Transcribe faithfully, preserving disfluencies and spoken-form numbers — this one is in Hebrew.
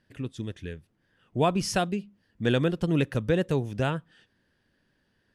לו תשומת לב. וואבי סאבי מלמד אותנו לקבל את העובדה